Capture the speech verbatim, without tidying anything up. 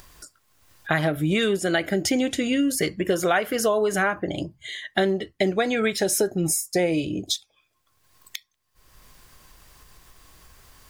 I have used and I continue to use it because life is always happening. And, and when you reach a certain stage,